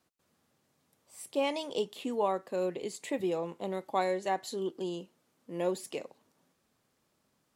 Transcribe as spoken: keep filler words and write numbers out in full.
Scanning a Q R code is trivial and requires absolutely no skill.